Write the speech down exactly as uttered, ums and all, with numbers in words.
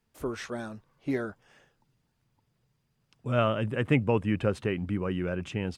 first round here. Well, I, I think both Utah State and B Y U had a chance